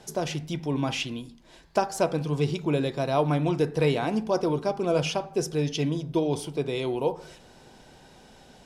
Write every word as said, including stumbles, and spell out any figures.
Asta și tipul mașinii. Taxa pentru vehiculele care au mai mult de trei ani poate urca până la șaptesprezece mii două sute de euro,